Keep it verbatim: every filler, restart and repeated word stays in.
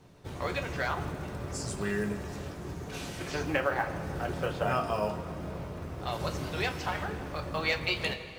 Are we gonna drown? This is weird. This has never happened. I'm so sorry. Uh-oh. Oh, what's, do we have a timer? Oh, oh, we have eight minutes.